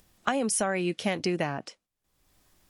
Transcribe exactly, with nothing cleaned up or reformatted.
I am sorry you can't do that.